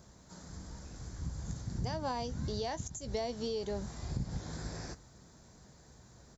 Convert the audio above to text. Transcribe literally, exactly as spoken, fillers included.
давай я в тебя верю